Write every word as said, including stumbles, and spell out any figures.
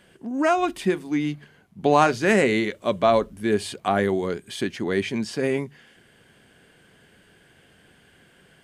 relatively blasé about this Iowa situation, saying,